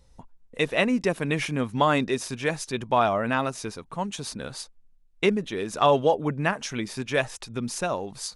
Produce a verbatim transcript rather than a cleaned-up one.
If any definition of mind is suggested by our analysis of consciousness, images are what would naturally suggest themselves.